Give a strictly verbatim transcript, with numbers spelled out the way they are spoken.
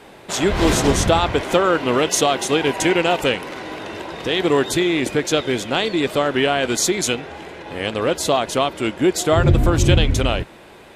Youkilis will stop at third, and the Red Sox lead it two to nothing. David Ortiz picks up his ninetieth R B I of the season, and the Red Sox off to a good start in the first inning tonight.